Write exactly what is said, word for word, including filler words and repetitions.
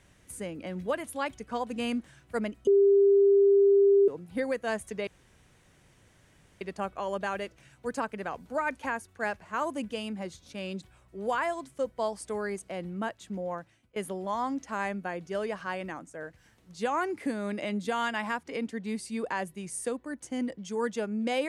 and what it's like to call the game from an here with us today to talk all about it. We're talking about broadcast prep, how the game has changed, wild football stories, and much more is longtime Vidalia High announcer John Kuhn. And John, I have to introduce you as the Soperton, Georgia mayor.